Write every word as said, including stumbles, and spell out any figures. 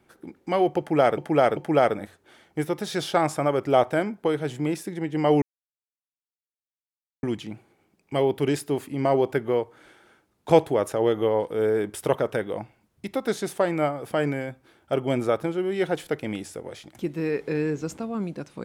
mało popularnych, popularnych, popularnych. Więc to też jest szansa nawet latem pojechać w miejsce, gdzie będzie mało ludzi, mało turystów i mało tego kotła całego y, pstrokatego. I to też jest fajna, fajny argument za tym, żeby jechać w takie miejsca właśnie. Kiedy y, została mi ta twoja